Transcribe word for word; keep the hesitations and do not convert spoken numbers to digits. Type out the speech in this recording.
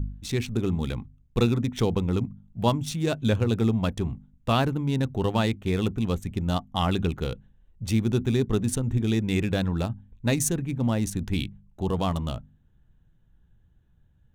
സവിശേഷതകൾ മൂലം പ്രകൃതിക്ഷോഭങ്ങളും വംശീയ ലഹളകളും മറ്റും താരതമ്യേന കുറവായ കേരളത്തിൽ വസിക്കുന്ന ആളുകൾക്ക് ജീവിതത്തിലെ പ്രതിസന്ധികളെ നേരിടാനുള്ള നൈസർഗികമായ സിദ്ധി കുറവാണെന്ന്